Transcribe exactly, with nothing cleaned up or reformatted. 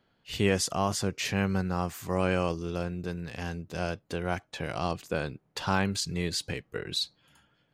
He is also chairman of Royal London and a director of the Times newspapers.